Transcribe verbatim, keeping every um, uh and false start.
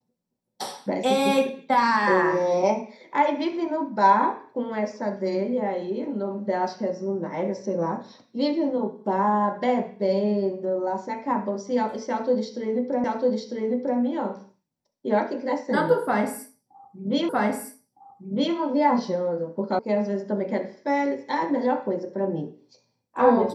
Vai se Eita! É. Aí vive no bar com essa dele aí, o nome dela acho que é Zunaira, sei lá. Vive no bar, bebendo, lá se acabou, se, se autodestruindo pra, se autodestruindo pra mim, ó. E ó que crescendo. Tanto faz. Vivo, faz. Vivo viajando, porque às vezes eu também quero férias. Ah, a melhor coisa pra mim. Ah, meu